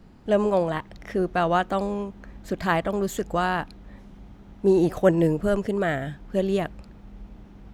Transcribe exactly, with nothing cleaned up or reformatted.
เริ่มงงละคือแปลว่าต้องสุดท้ายต้องรู้สึกว่ามีอีกคนหนึ่งเพิ่มขึ้นมาเพื่อเรียก